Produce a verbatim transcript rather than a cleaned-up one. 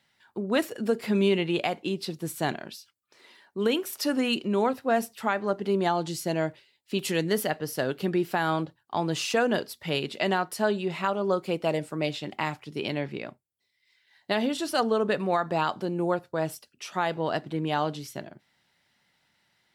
with the community at each of the centers. Links to the Northwest Tribal Epidemiology Center featured in this episode can be found on the show notes page, and I'll tell you how to locate that information after the interview. Now, here's just a little bit more about the Northwest Tribal Epidemiology Center.